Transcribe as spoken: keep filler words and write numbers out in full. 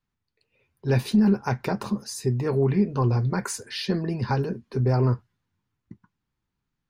La finale à quatre s'est déroulée dans la Max-Schmeling-Halle de Berlin.